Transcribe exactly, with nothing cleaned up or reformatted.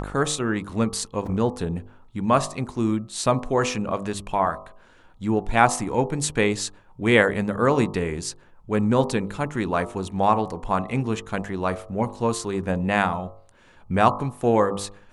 cursory glimpse of Milton, you must include some portion of this park. You will pass the open space where, in the early days, when Milton country life was modeled upon English country life more closely than now, Malcolm Forbes